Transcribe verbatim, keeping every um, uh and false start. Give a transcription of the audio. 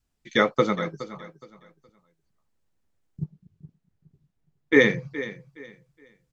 時期あったじゃないですか。で、